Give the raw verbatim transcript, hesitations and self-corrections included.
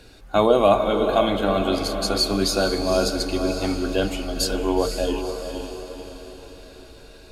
However, overcoming challenges and successfully saving lives has given him redemption on several occasions.